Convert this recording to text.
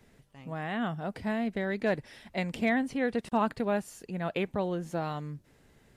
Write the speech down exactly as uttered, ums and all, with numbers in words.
Thanks. Wow. Okay. Very good. And Karen's here to talk to us. You know, April is um,